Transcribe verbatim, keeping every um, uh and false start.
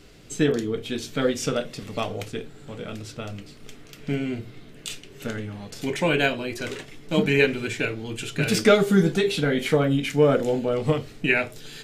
theory which is very selective about what it what it understands. Hmm. Very odd. We'll try it out later. That'll be the end of the show. We'll just go. We'll just go through the dictionary, trying each word one by one. Yeah.